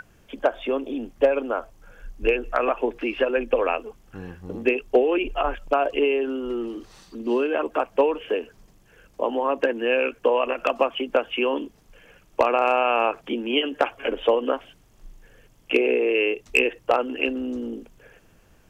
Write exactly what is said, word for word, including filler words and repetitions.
citación interna de, a la justicia electoral. Uh-huh. De hoy hasta el nueve al catorce vamos a tener toda la capacitación para quinientas personas que están en